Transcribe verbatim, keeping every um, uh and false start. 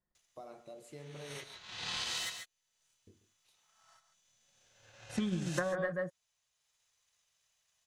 para estar siempre. Sí, la verdad